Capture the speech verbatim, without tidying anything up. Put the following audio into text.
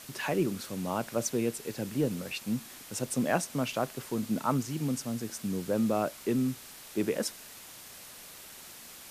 Beteiligungsformat, was wir jetzt etablieren möchten. Das hat zum ersten Mal stattgefunden am siebenundzwanzigsten November im B B S